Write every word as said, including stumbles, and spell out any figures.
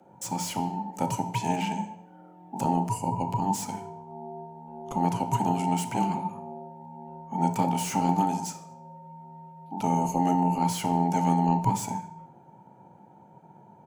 sensation d'être piégé dans nos propres pensées, comme être pris dans une spirale, un état de suranalyse, de remémoration d'événements passés.